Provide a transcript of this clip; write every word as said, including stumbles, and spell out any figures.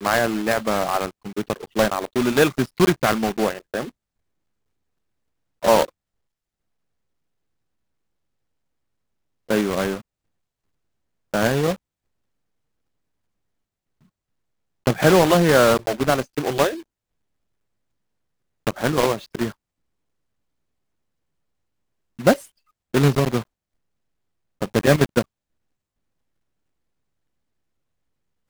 معايا اللعبه على الكمبيوتر اوف لاين على طول، اللي هي الهيستوري بتاع الموضوع يعني، فاهم؟ اه ايوه ايوه ايوه. طب حلو والله، هي موجوده على ستيم اونلاين. طب حلو قوي، هشتريها. بس ايه الهزار ده؟ طب ده جامد ده.